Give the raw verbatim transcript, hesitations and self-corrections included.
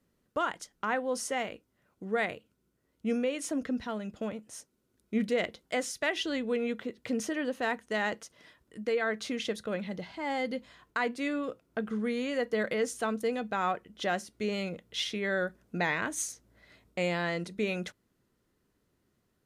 But I will say, Ray, you made some compelling points. You did, especially when you could consider the fact that they are two ships going head-to-head. I do agree that there is something about just being sheer mass and being... T-